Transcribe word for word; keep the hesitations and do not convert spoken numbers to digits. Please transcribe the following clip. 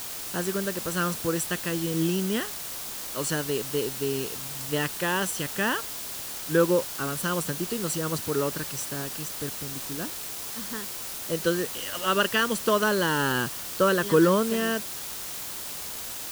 Haz de cuenta que pasamos por esta calle en línea, o sea, de, de, de, de acá hacia acá. Luego avanzábamos tantito y nos íbamos por la otra que está, que es perpendicular. Ajá. Entonces abarcábamos toda la, toda la, la colonia. Manzana.